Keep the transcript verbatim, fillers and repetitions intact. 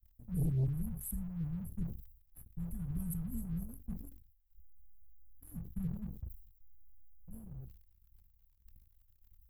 để nó xem nó với cả ban giám hiệu nữa.